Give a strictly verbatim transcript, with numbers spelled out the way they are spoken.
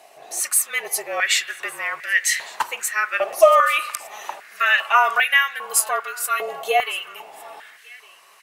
Six minutes ago I should have been there, but things happen. I'm sorry. But um, right now I'm in the Starbucks. I'm getting